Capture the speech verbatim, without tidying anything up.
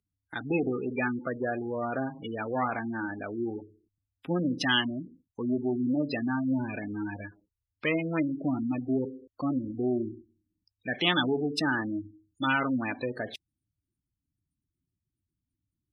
Abedo i gang pa jal wora i awora nga lawur. Puni cani oyubo wi mejana ngara ngara. Pe ngweny kwon madit koni bor. Latin awobi cani maro ngwete ka